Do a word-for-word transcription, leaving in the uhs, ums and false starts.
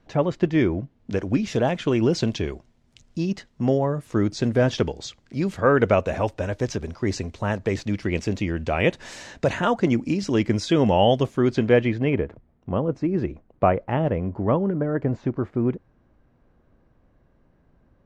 tell us to do that we should actually listen to. Eat more fruits and vegetables. You've heard about the health benefits of increasing plant-based nutrients into your diet, but how can you easily consume all the fruits and veggies needed? Well, it's easy, by adding Grown American Superfood